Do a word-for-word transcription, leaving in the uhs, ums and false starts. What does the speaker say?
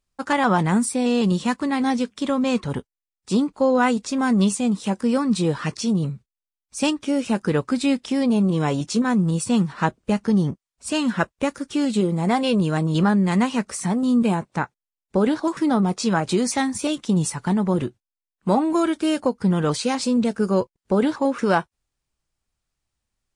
からは南西へ にひゃくななじゅっキロメートル。人口はいちまんにせんひゃくよんじゅうはちにん。せんきゅうひゃくろくじゅうきゅうねんにはいちまんにせんはっぴゃくにん。せんはっぴゃくきゅうじゅうななねんにはにまんななひゃくさんにんであった。ボルホフの町はじゅうさんせいきに遡る。モンゴル帝国のロシア侵略後、ボルホフは